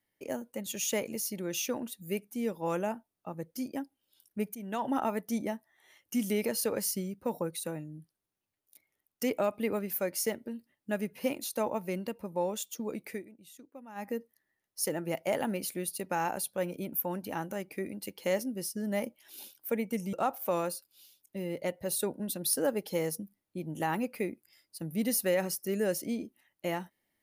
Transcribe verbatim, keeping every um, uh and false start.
den sociale situations vigtige roller og værdier, vigtige normer og værdier, de ligger så at sige på rygsøjlen. Det oplever vi for eksempel, når vi pænt står og venter på vores tur i køen i supermarkedet, selvom vi har allermest lyst til bare at springe ind foran de andre i køen til kassen ved siden af, fordi det lige op for os, at personen, som sidder ved kassen i den lange kø, som vi desværre har stillet os i, er